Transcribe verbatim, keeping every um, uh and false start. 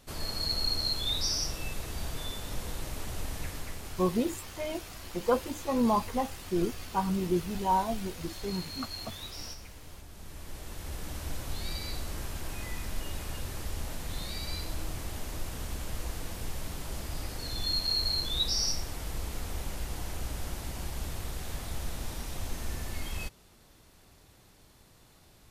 Oriste est officiellement classé parmi les villages de Serbie.